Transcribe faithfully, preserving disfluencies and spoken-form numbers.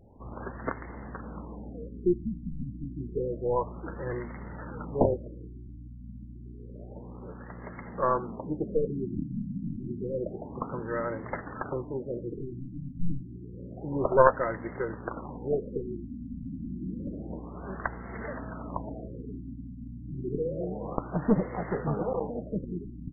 Walk and walk. Um, you can say you comes around and something like this. You use lock eyes because